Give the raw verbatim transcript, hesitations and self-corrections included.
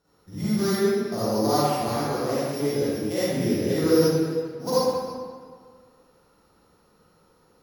Usually, uh, Allah subhanahu wa ta'ala says that you can't be a neighbor. Look,